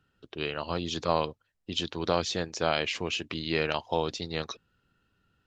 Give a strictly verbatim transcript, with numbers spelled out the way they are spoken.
对，然后一直到一直读到现在硕士毕业，然后今年可